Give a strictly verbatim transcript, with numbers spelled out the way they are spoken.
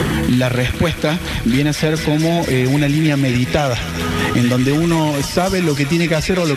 la respuesta viene a ser como eh, una línea meditada, en donde uno sabe lo que tiene que hacer o lo